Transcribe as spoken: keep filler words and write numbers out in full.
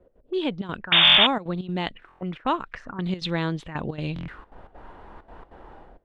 He had not gone far when he met Friend Fox on his rounds that way.